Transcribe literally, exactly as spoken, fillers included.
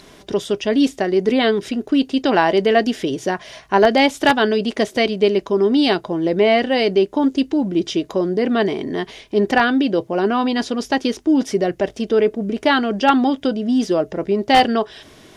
socialista, Le Drian fin qui titolare della difesa. Alla destra vanno i dicasteri dell'economia con Le Maire e dei conti pubblici con Darmanin. Entrambi, dopo la nomina, sono stati espulsi dal Partito Repubblicano, già molto diviso al proprio interno,